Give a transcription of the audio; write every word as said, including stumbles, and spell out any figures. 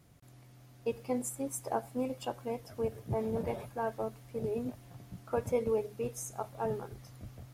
It consists of milk chocolate with a nougat-flavored filling, coated with bits of almond.